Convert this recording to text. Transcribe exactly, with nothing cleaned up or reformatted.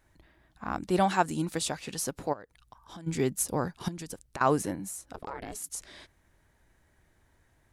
um, they don't have the infrastructure to support hundreds or hundreds of thousands of artists.